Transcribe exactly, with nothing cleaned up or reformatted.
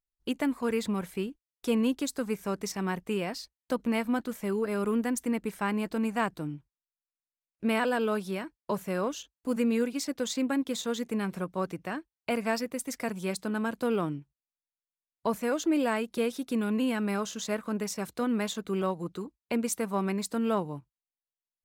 Ήταν χωρίς μορφή, και νίκε στο βυθό της αμαρτίας, το Πνεύμα του Θεού αιωρούνταν στην επιφάνεια των υδάτων. Με άλλα λόγια, ο Θεός, που δημιούργησε το σύμπαν και σώζει την ανθρωπότητα, εργάζεται στις καρδιές των αμαρτωλών. Ο Θεός μιλάει και έχει κοινωνία με όσους έρχονται σε Αυτόν μέσω του λόγου Του, εμπιστευόμενοι στον Λόγο.